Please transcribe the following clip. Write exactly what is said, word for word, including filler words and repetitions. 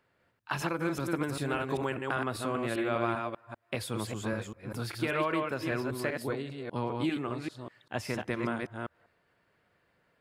Hace rato empezaste a mencionar como en Amazon y Alibaba eso no sucede. Entonces quiero ahorita hacer un segue o irnos hacia el tema